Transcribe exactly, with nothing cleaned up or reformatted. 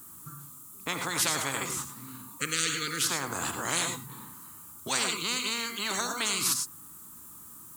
Increase our faith. And now you understand that, right? Wait, you, you, you heard me